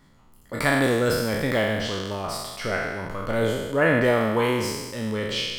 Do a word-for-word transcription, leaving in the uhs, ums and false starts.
I kind of did a list, and I think I actually lost track at one point, but I was writing down ways in which